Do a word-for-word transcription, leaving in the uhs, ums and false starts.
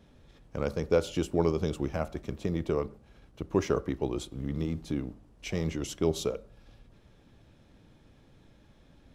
And I think that's just one of the things we have to continue to, to push our people is we need to change your skill set.